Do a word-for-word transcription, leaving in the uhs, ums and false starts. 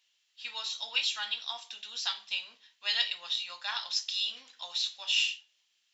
He was always running off to do something, whether it was yoga or skiing or squash.